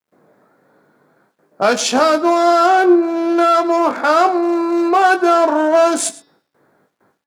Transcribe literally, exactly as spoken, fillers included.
أشهد أن محمدًا رسول